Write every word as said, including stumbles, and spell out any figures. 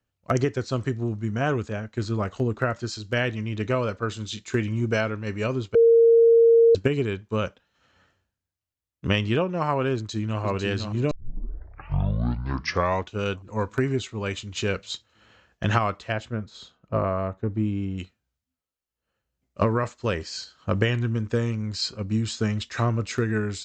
I get that some people will be mad with that because they're like, holy crap, this is bad. You need to go. That person's treating you bad, or maybe others bad. It's bigoted, but man, you don't know how it is until you know how it is. You don't know in their childhood or previous relationships and how attachments uh, could be a rough place. Abandonment things, abuse things, trauma triggers.